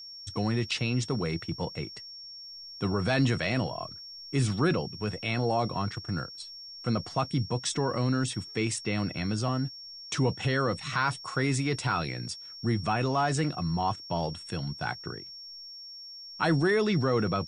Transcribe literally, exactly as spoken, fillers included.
was going to change the way people ate. The revenge of analog is riddled with analog entrepreneurs, from the plucky bookstore owners who faced down Amazon to a pair of half-crazy Italians revitalizing a mothballed film factory. I rarely wrote about